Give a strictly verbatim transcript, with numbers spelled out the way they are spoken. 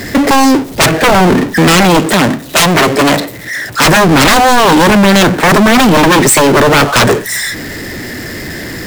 நாணயத்தான் பயன்படுத்தினர். அது மனதை ஏறுமானால் போதுமான எதிர்வு விசையை உருவாக்காது.